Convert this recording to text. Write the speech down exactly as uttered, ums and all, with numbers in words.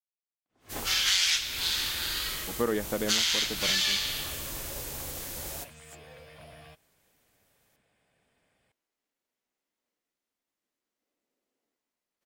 Oh, pero ya estaré más fuerte para entonces.